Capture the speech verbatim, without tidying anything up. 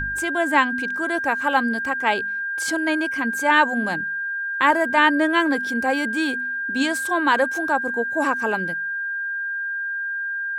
मोनसे मोजां फिटखौ रोखा खालामनो थाखाय थिसननायनि खान्थिया आबुंमोन, आरो दा नों आंनो खिन्थायो दि बेयो सम आरो फुंखाफोरखौ खहा खालामदों!